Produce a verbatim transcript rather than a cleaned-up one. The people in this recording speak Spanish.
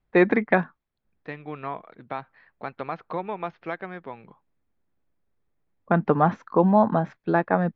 Tétrica. Tengo uno, va, cuanto más como, más flaca me pongo. Cuanto más como, más flaca me